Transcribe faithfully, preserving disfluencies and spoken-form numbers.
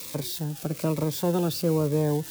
perquè el ressò de la seva veu